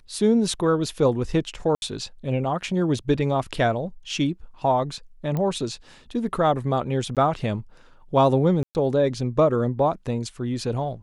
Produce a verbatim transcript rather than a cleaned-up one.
Soon the square was filled with hitched horses, and an auctioneer was bidding off cattle, sheep, hogs, and horses to the crowd of mountaineers about him, while the women sold eggs and butter and bought things for use at home.